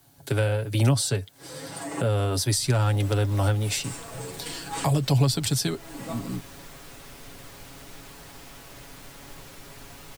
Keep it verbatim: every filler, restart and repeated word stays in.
tvé výnosy z vysílání byly mnohem nižší. Ale tohle se přeci